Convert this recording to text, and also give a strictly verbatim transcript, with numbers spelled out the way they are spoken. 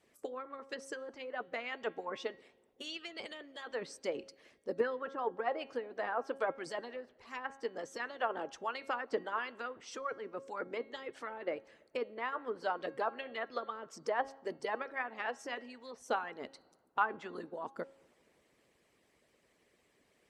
form or facilitate a banned abortion, even in another state. The bill, which already cleared the House of Representatives, passed in the Senate on a twenty-five to nine vote shortly before midnight Friday. It now moves on to Governor Ned Lamont's desk. The Democrat has said he will sign it. I'm Julie Walker.